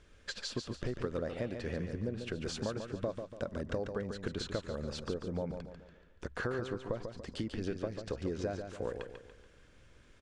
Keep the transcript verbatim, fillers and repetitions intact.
A slip of paper that I handed to him administered the smartest rebuff that my dull brains could discover on the spur of the moment. The cur is requested to keep his advice till he is asked for it.